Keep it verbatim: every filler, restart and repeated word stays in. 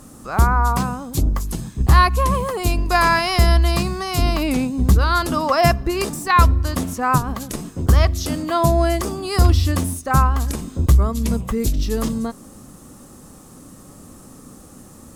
Wow. I can't think by any means. Underwear peeks out the top. Let you know when you should start from the picture.